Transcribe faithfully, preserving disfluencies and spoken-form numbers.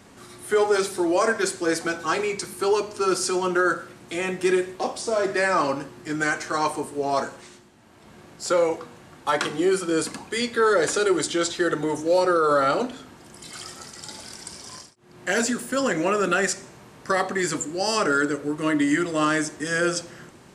fill this for water displacement, I need to fill up the cylinder and get it upside down in that trough of water. So I can use this beaker. I said it was just here to move water around. As you're filling, one of the nice properties of water that we're going to utilize is